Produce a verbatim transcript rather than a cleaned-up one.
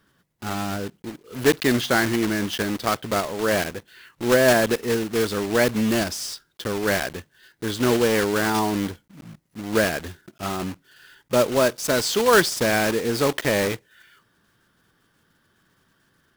Uh, Wittgenstein, who you mentioned, talked about red. Red, is, there's a redness to red. There's no way around red. Um, but what Saussure said is, okay,